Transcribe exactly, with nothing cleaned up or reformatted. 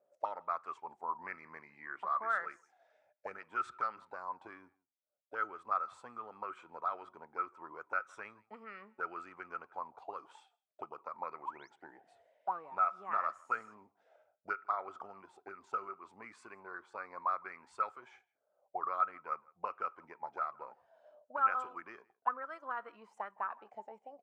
thought about this one for many, many years, of obviously. Course. And it just comes down to there was not a single emotion that I was going to go through at that scene mm-hmm. that was even going to come close to what that mother was going to experience. Oh, yeah. Not, yes. not a thing that I was going to, and so it was me sitting there saying, am I being selfish, or do I need to buck up and get my job done? Well, and that's what we did. I'm really glad that you said that, because I think